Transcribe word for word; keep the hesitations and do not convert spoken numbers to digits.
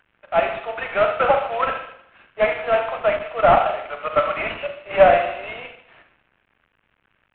Aí eles ficam brigando pela cura. E aí no final eles conseguem curar, né? Ele é o protagonista. E aí